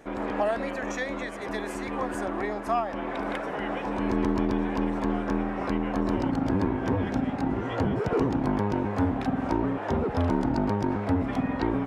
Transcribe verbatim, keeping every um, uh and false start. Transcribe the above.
Parameter changes into the sequencer real time.